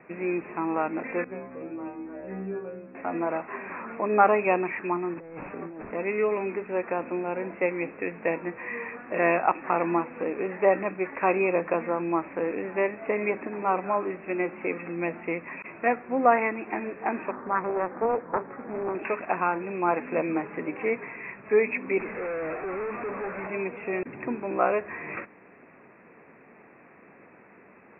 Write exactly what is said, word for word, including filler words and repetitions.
insanlarına, insanlara, onlara yanaşmanın, eril yolun kız ve kadınların cemiyette özlerini e, aparması, özlerine bir kariyere kazanması, özleri cemiyetin normal üzvüne çevrilmesi ve bu layihənin en, en çok mahiyyəti otuz mindən çok əhalinin mariflənməsidir ki, büyük bir e, uğurdur bizim için. Bütün bunları